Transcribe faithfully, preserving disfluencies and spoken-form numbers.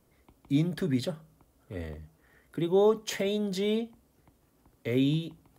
into b죠. 예. 그리고 change A